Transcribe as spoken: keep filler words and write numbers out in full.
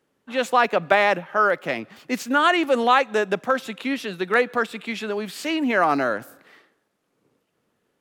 just like a bad hurricane. It's not even like the, the persecutions, the great persecution that we've seen here on earth.